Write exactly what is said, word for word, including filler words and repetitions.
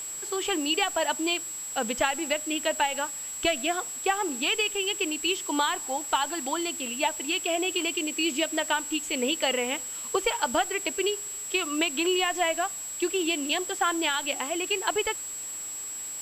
Social media पर अपने विचार भी व्यक्त नहीं कर पाएगा? क्या यह क्या हम ये देखेंगे कि नीतीश कुमार को पागल बोलने के लिए या फिर ये कहने के लिए कि नीतीश जी अपना काम ठीक से नहीं कर रहे हैं, उसे अभद्र टिप्पणी के में गिन लिया जाएगा? क्योंकि ये नियम तो सामने आ गया है, लेकिन अभी तक